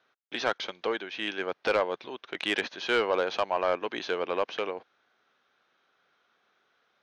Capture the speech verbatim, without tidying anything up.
Lisaks on toidu siilivad teravad luud ka kiiresti söövale ja samal ajal lobisevale lapsele.